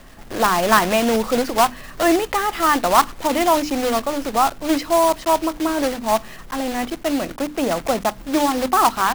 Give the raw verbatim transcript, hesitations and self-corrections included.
หลายหลายเมนูคือรู้สึกว่าเอ้ยไม่กล้าทานแต่ว่าพอได้ลองชิมดูเราก็รู้สึกว่าอุ้ยชอบชอบมากๆโดยเฉพาะอะไรนะที่เป็นเหมือนก๋วยเตี๋ยวก๋วยจับยวนหรือเปล่าคะ